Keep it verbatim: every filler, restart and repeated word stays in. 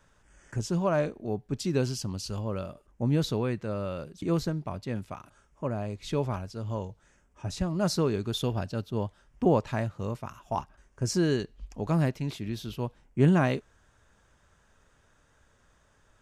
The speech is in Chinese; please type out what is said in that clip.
可是后来我不记得是什么时候了，我们有所谓的优生保健法，后来修法了之后，好像那时候有一个说法叫做堕胎合法化。可是我刚才听许律师说，原来